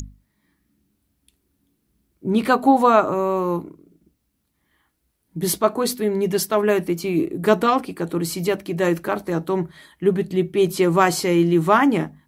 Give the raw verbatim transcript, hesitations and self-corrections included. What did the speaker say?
Никакого э, беспокойства им не доставляют эти гадалки, которые сидят, кидают карты о том, любит ли Петя, Вася или Ваня.